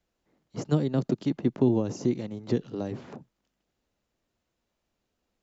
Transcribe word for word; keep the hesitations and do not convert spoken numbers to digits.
it's not enough to keep people who are sick and injured alive